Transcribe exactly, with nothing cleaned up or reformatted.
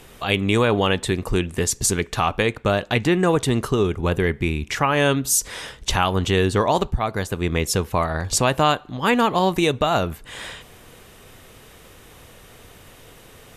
I knew I wanted to include this specific topic, but I didn't know what to include, whether it be triumphs, challenges, or all the progress that we made so far. So I thought, why not all of the above?